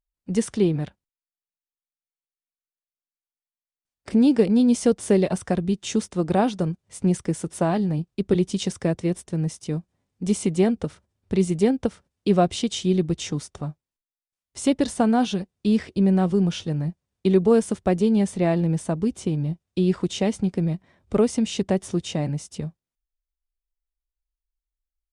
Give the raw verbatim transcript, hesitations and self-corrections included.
Дисклеймер. Книга не несет цели оскорбить чувства граждан с низкой социальной и политической ответственностью, диссидентов, президентов и вообще чьи-либо чувства. Все персонажи и их имена вымышлены, и любое совпадение с реальными событиями и их участниками просим считать случайностью.